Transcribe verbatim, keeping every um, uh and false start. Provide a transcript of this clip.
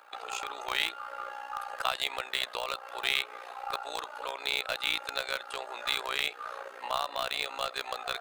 शुरू हुई। काजी मंडी, दौलतपुरी, कपूर कलोनी, अजीत नगर चों हुंदी हुई मां मारी अम्मा दे मंदिर